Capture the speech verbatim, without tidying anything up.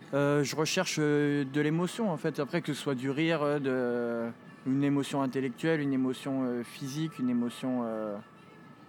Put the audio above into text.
euh, Je recherche euh, de l'émotion en fait, après que ce soit du rire, de... une émotion intellectuelle, une émotion euh, physique, une émotion... Euh...